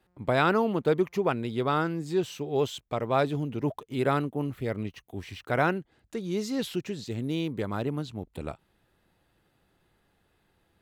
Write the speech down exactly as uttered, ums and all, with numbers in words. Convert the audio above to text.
بَیانو مُطٲبِق چھُ وننہٕ یِوان زِ سُہ اوس پروازِ ہُنٛد رُخ ایران کُن پھیرنٕچ کوٗشش کران تہٕ یہِ زِ سُہ چھُ ذہنی بٮ۪مارِ منٛز مُبتلا۔